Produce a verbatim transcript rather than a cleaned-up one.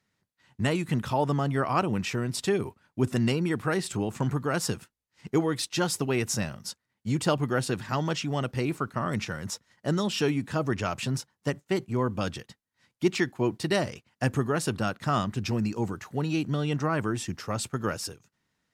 Now you can call them on your auto insurance too with the Name Your Price tool from Progressive. It works just the way it sounds. You tell Progressive how much you want to pay for car insurance, and they'll show you coverage options that fit your budget. Get your quote today at Progressive dot com to join the over twenty-eight million drivers who trust Progressive.